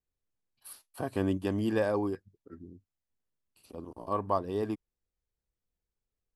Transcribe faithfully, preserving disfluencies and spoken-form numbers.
فكانت جميلة قوي. كانوا أربع ليالي.